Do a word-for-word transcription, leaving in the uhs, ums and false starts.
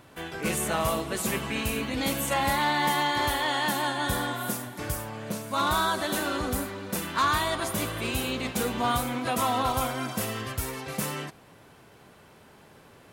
is always repeating itself. Waterloo, I was defeated to wonder more.